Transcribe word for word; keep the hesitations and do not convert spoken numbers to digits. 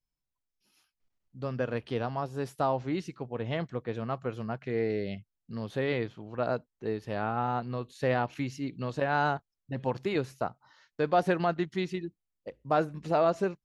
donde requiera más de estado físico, por ejemplo, que sea una persona que, no sé, sufra, eh, sea, no sea físico, no sea deportista. Entonces va a ser más difícil, eh, va, a- o sea, va a ser